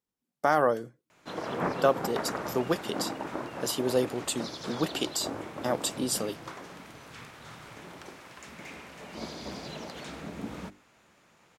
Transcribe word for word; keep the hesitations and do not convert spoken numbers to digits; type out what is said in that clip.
Barrow dubbed it the Whippet, as he was able to whip it out easily.